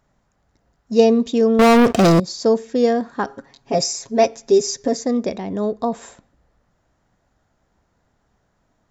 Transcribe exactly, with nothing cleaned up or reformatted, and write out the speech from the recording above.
Yeng Pway Ngon and Sophia Hull has met this person that I know of.